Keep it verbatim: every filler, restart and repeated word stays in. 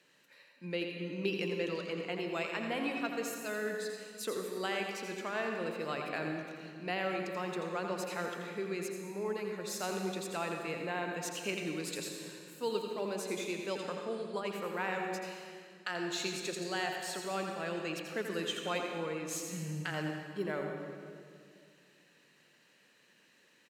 make meet in the middle in any way. And then you have this third sort of leg to the triangle, if you like. Um, Mary, Divine Joy Randolph's character, who is mourning her son who just died in Vietnam, this kid who was just full of promise, who she had built her whole life around, and she's just left surrounded by all these privileged white boys, mm. and, you know,